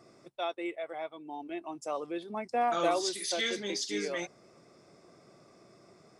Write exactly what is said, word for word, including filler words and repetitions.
thought they'd ever have a moment on television like that. Oh, that was excuse me, excuse deal. me.